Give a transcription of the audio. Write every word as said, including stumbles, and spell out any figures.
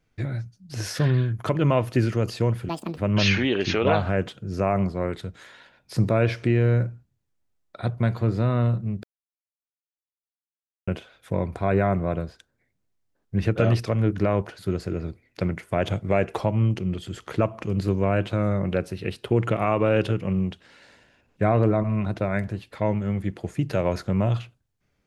Ja, das ist so ein, kommt immer auf die Situation vielleicht an, wann man Schwierig, die oder? Wahrheit sagen sollte. Zum Beispiel hat mein Cousin, ein- vor ein paar Jahren war das. Und ich habe da Ja. nicht dran geglaubt, so dass er das, damit weiter, weit kommt und dass es klappt und so weiter. Und er hat sich echt tot gearbeitet und jahrelang hat er eigentlich kaum irgendwie Profit daraus gemacht.